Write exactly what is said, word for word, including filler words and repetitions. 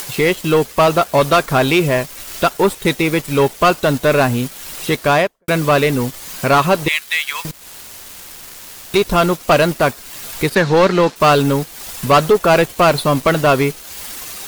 ਵਿਸ਼ੇਸ਼ ਲੋਕਪਾਲ ਦਾ ਅਹੁਦਾ ਖਾਲੀ ਹੈ ਤਾਂ ਉਸ ਸਥਿਤੀ ਵਿੱਚ ਲੋਕਪਾਲ ਤੰਤਰ ਰਾਹੀਂ ਸ਼ਿਕਾਇਤ ਕਰਨ ਵਾਲੇ ਨੂੰ ਰਾਹਤ ਦੇਣ ਦੇ ਯੋਗ ਖਾਲੀ ਥਾਂ ਨੂੰ ਭਰਨ ਤੱਕ ਕਿਸੇ ਹੋਰ ਲੋਕਪਾਲ ਨੂੰ ਵਾਧੂ ਕਾਰਜਭਾਰ ਸੌਂਪਣ ਦਾ ਵੀ